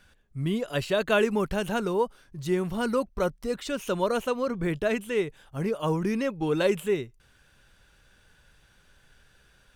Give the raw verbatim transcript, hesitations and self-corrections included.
मी अशा काळी मोठा झालो, जेव्हा लोक प्रत्यक्ष समोरासमोर भेटायचे आणि आवडीने बोलायचे.